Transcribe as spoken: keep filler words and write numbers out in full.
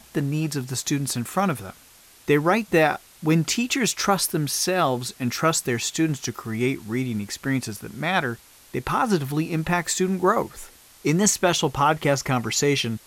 the needs of the students in front of them. They write that when teachers trust themselves and trust their students to create reading experiences that matter, they positively impact student growth. In this special podcast conversation,